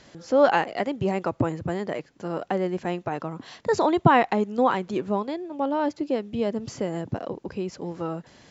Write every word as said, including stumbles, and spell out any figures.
So I I think behind got points but then the the identifying part I got wrong that's the only part I I know I did wrong then !walao! I still get a B I damn sad leh but okay it's over